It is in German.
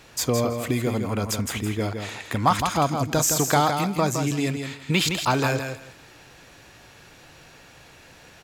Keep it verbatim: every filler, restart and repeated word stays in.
zur Pflegerin oder zum Pfleger gemacht haben und dass sogar in Brasilien nicht alle